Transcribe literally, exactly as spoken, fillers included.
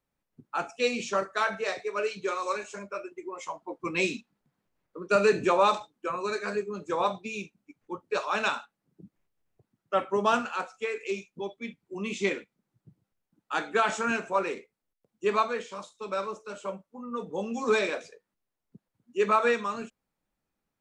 আজকে এই সরকার যে একেবারেই জনগণের সঙ্গে তাদের যে কোনো সম্পর্ক নেই, তবে তাদের জবাব জনগণের কাছে কোনো জবাব দিয়ে করতে হয় না, তার প্রমাণ আজকের এই কোভিড উনিশের আগ্রাসনের ফলে যেভাবে স্বাস্থ্য ব্যবস্থা সম্পূর্ণ ভঙ্গুর হয়ে গেছে, যেভাবে মানুষ